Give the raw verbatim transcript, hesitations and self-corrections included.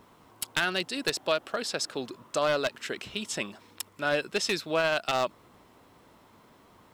And they do this by a process called dielectric heating. Now this is where uh,